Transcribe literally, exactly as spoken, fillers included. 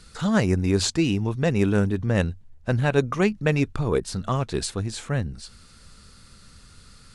high in the esteem of many learned men, and had a great many poets and artists for his friends.